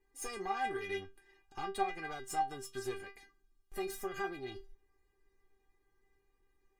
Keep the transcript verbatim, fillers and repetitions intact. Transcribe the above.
Say mind reading. I'm talking about something specific. Thanks for having me.